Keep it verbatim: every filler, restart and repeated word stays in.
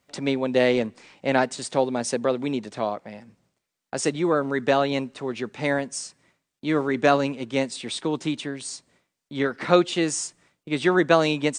to me one day, and, and I just told him, I said, brother, we need to talk, man. I said, you are in rebellion towards your parents. You are rebelling against your school teachers, your coaches, because you're rebelling against